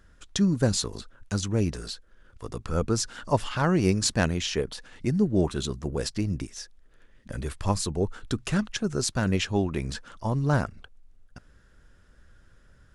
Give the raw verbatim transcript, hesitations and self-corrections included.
two vessels as raiders for the purpose of harrying Spanish ships in the waters of the West Indies, and if possible to capture the Spanish holdings on land.